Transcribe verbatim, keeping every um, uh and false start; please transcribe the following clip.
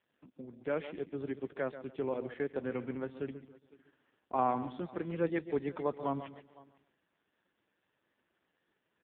u další epizody podcastu Tělo a duše. Tady Robin Veselý. A musím v první řadě poděkovat vám